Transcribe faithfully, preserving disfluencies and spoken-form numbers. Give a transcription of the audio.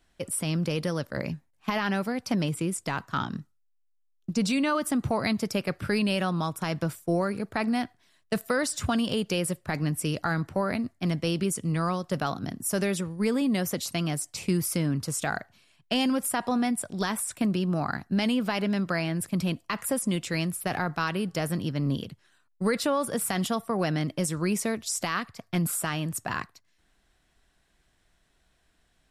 It's same-day delivery. Head on over to Macy's dot com. Did you know it's important to take a prenatal multi before you're pregnant? The first twenty-eight days of pregnancy are important in a baby's neural development, so there's really no such thing as too soon to start. And with supplements, less can be more. Many vitamin brands contain excess nutrients that our body doesn't even need. Rituals Essential for Women is research-stacked and science-backed.